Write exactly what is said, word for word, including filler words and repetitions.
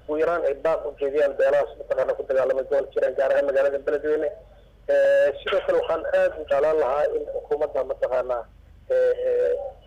ويران إباق وجديان بيلاس مثلا كنت قال لما يقول كيران جارها مجال البلدوينة شيء كانوا خان آد وجعل لها إن حكومتها مثلا